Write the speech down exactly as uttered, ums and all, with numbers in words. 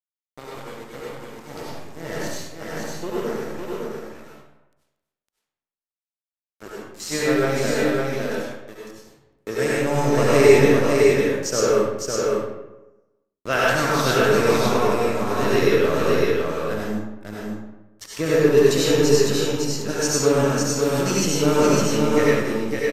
So, so that counts for the and then give it a chance. That's the one. That's the one.